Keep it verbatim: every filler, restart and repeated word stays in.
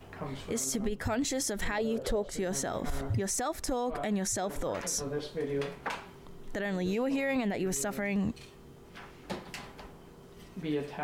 is to be conscious of how you talk to yourself, your self-talk and your self-thoughts that only you were hearing and that you were suffering. Be attached.